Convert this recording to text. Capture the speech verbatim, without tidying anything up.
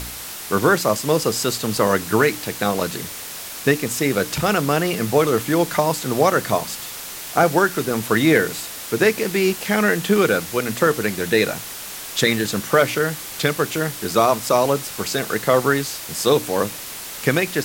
Reverse osmosis systems are a great technology. They can save a ton of money in boiler fuel cost and water cost. I've worked with them for years, but they can be counterintuitive when interpreting their data. Changes in pressure, temperature, dissolved solids, percent recoveries, and so forth can make just